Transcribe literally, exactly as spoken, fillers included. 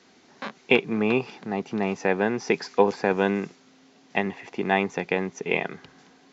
eight May nineteen ninety seven six O seven and fifty nine seconds A M